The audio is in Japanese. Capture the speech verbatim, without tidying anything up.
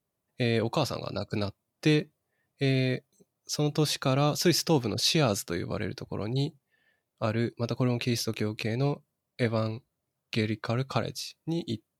えー、お母さんが亡くなって、えー、その年からスイス東部のシアーズと呼ばれるところにある、またこれもキリスト教系のエヴァンゲリカルカレッジに行っ